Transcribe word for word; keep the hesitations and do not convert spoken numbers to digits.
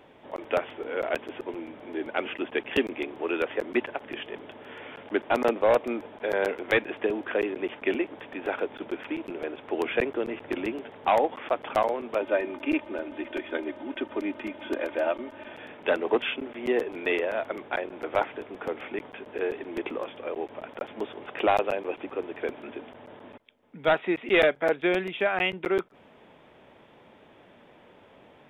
Und das, äh, als es um den Anschluss der Krim ging, wurde das ja mit abgestimmt. Mit anderen Worten, äh, wenn es der Ukraine nicht gelingt, die Sache zu befrieden, wenn es Poroschenko nicht gelingt, auch Vertrauen bei seinen Gegnern, sich durch seine gute Politik zu erwerben, dann rutschen wir näher an einen bewaffneten Konflikt äh, in Mittelosteuropa. Das muss uns klar sein, was die Konsequenzen sind. Was ist Ihr persönlicher Eindruck?